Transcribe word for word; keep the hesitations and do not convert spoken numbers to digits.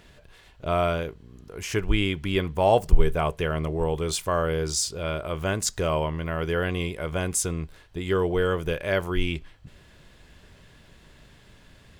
uh, should we be involved with out there in the world as far as uh, events go? I mean, are there any events in, that you're aware of that every